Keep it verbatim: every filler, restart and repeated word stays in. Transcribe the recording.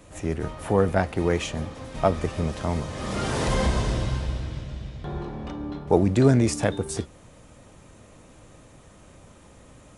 theater for evacuation of the hematoma. What we do in these type of situations